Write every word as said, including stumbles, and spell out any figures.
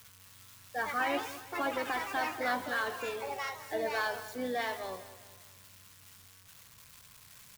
The highest point is at top Bluff Mountain at about sea level.